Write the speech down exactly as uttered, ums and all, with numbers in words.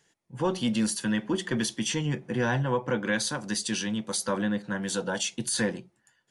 Вот единственный путь к обеспечению реального прогресса в достижении поставленных нами задач и целей.